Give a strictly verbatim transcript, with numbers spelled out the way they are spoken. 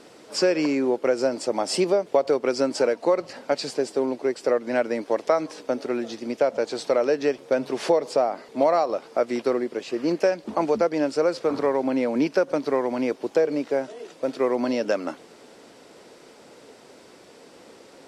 țării o prezență masivă, poate o prezență record. Acesta este un lucru extraordinar de important pentru legitimitatea acestor alegeri, pentru forța morală a viitorului președinte. Am votat, bineînțeles, pentru o Românie unită, pentru o Românie puternică, pentru o Românie demnă.